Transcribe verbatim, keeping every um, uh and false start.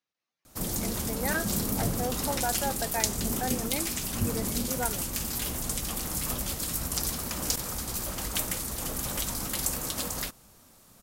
Ensenyar als seus soldats a atacar instantàniament i decisivament.